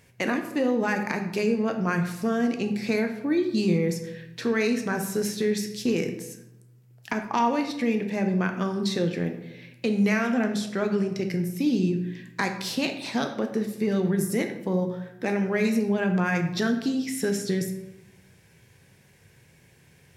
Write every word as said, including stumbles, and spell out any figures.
And I feel like I gave up my fun and carefree years to raise my sister's kids. I've always dreamed of having my own children, and now that I'm struggling to conceive, I can't help but to feel resentful that I'm raising one of my junky sisters